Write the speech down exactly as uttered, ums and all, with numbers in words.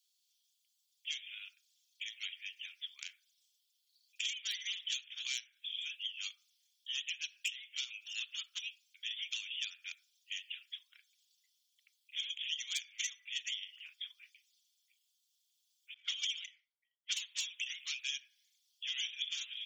就是这个鸳鸯图案。平反鸳鸯图案实际上也就是平反毛泽东领导下的鸳鸯图案，除此以外没有别的鸳鸯图案。所有要帮平反的，有人说是